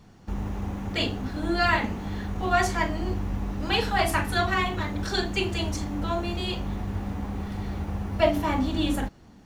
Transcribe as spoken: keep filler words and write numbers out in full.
ติดเพื่อนเพราะว่าฉันไม่เคยซักเสื้อผ้าให้มันคือจริงๆฉันก็ไม่ได้เป็นแฟนที่ดีสัก